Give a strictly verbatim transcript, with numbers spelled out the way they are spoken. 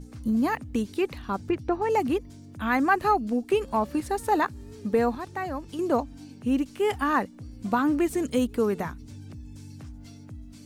ᱤᱧᱟᱹᱜ ᱴᱤᱠᱤᱴ ᱦᱟᱹᱯᱤᱫ ᱫᱚᱦᱚᱭ ᱞᱟᱹᱜᱤᱫ ᱟᱭᱢᱟ ᱫᱷᱟᱣ ᱵᱩᱠᱤᱝ ᱚᱯᱷᱤᱥᱟᱨ ᱥᱟᱞᱟᱜ ᱵᱮᱣᱦᱟᱨ ᱛᱟᱭᱚᱢ ᱤᱧ ᱫᱚ ᱦᱤᱨᱠᱷᱟᱹ ᱟᱨ ᱵᱟᱝ ᱵᱮᱥᱤᱧ ᱟᱹᱭᱠᱟᱹᱣ ᱮᱫᱟ ᱾